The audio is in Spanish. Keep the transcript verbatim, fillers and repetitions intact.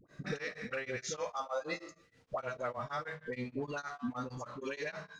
regresó a Madrid para trabajar en una manufacturera